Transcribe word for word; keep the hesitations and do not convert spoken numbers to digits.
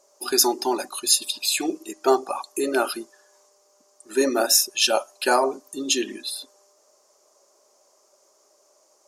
présentant la Crucifixion est peint par Henari Wehmas ja Carl Ingelius.